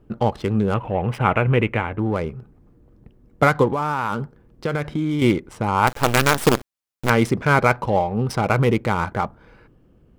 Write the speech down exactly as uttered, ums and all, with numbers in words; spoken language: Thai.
ออกเฉียงเหนือของสหรัฐอเมริกาด้วยปรากฏว่าเจ้าหน้าที่สาธารณสุขในสิบห้ารัฐของสหรัฐอเมริกาครับ